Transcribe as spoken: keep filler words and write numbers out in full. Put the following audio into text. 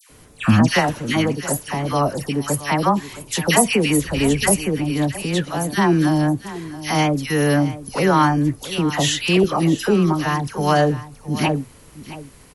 Hát negyedik osztályba, ötödik osztályba, és akkor beszédéskelés, beszédmegértés az nem egy olyan képesség, ami önmagától meg